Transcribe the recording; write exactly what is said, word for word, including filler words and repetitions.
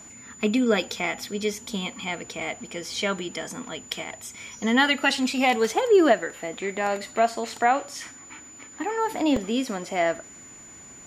I do like cats. We just can't have a cat because Shelby doesn't like cats. And another question she had was, have you ever fed your dogs Brussels sprouts? I don't know if any of these ones have.